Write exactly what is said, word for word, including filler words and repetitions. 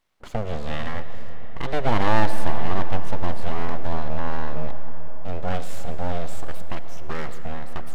por assim dizer, a liderança ela tem que ser baseada na, em, dois, em dois aspectos básicos, né?